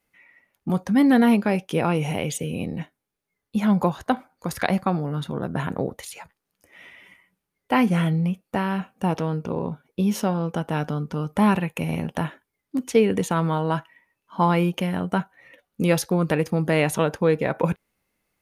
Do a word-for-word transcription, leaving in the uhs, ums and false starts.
Mutta mennään näihin kaikkiin aiheisiin ihan kohta, koska eka mulla on sulle vähän uutisia. Tää jännittää, tää tuntuu isolta, tää tuntuu tärkeältä, mutta silti samalla haikealta. Jos kuuntelit mun P S Olet huikea -podcastia